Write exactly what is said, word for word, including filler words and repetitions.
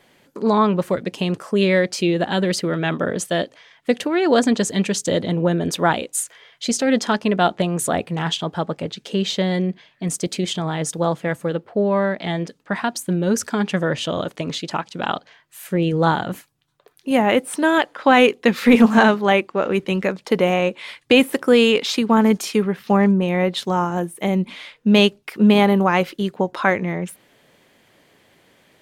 long before it became clear to the others who were members that Victoria wasn't just interested in women's rights. She started talking about things like national public education, institutionalized welfare for the poor, and perhaps the most controversial of things she talked about, free love. Yeah, it's not quite the free love like what we think of today. Basically, she wanted to reform marriage laws and make man and wife equal partners.